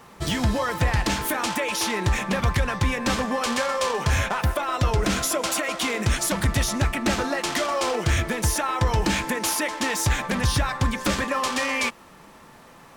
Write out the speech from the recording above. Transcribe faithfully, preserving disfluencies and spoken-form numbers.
You were that foundation, never gonna be another one, no. I followed, so taken, so conditioned I could never let go. Then sorrow, then sickness, then the shock when you flip it on me.